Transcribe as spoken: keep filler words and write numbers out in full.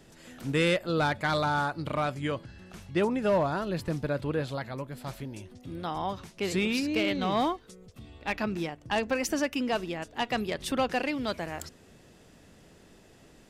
de la Cala Ràdio. Déu-n'hi-do, eh? Les temperatures, la calor que fa finir. No, que dius sí. que no? Ha canviat. Perquè estàs aquí engaviat. Ha canviat. Surt al carrer i ho notaràs.